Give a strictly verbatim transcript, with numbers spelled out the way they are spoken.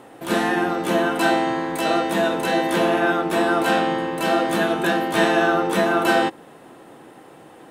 Down, down, up, up, down, down, down, up, up, down, down, down, up.